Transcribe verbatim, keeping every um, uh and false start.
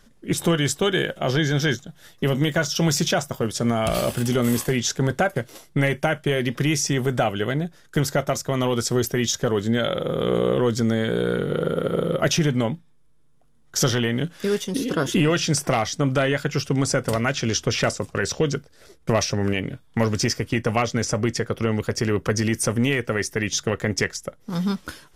история истории, а жизнь жизнью. И вот мне кажется, что мы сейчас находимся на определенном историческом этапе, на этапе репрессии и выдавливания крымско-татарского народа с его исторической родине, родины очередном, к сожалению. И очень страшно. И, и очень страшно. Да, я хочу, чтобы мы с этого начали, что сейчас вот происходит, по вашему мнению. Может быть, есть какие-то важные события, которые вы хотели бы поделиться вне этого исторического контекста? Угу.